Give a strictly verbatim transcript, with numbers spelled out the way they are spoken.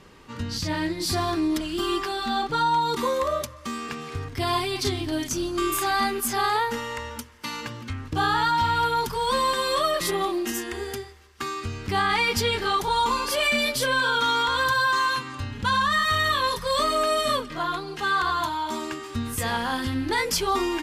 山上立个宝谷，盖这个金灿灿，宝谷种子盖这个红军车，宝谷棒棒，咱们穷